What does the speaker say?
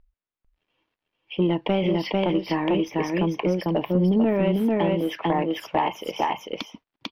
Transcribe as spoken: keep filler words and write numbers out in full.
Hila Pesos Palicaris is composed of numerous undescribed classes.